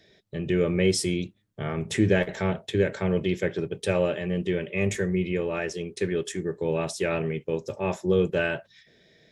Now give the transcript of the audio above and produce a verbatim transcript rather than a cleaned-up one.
and do a MACI um, to that con to that chondral defect of the patella, and then do an anteromedializing tibial tubercle osteotomy, both to offload that